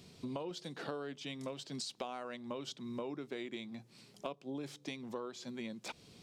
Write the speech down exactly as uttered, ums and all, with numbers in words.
most encouraging, most inspiring, most motivating, uplifting verse in the entire